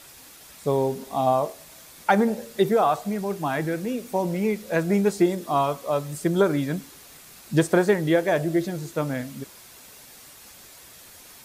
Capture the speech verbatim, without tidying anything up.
So, uh, I mean, if you ask me about my journey, for me it has been the same, uh, uh, similar reason. जिस तरह से India का education system है